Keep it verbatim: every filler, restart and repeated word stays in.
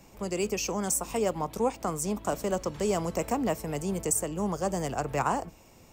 مديرية الشؤون الصحية بمطروح تنظيم قافلة طبية متكاملة في مدينة السلوم غدا الأربعاء